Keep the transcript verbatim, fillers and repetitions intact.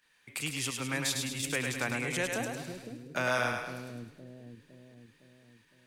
kritisch op de mensen die die spelers daar neerzetten. Uh,